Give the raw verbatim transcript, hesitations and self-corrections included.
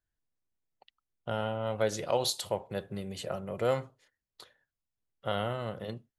Äh, weil sie austrocknet, nehme ich an, oder? Ah, in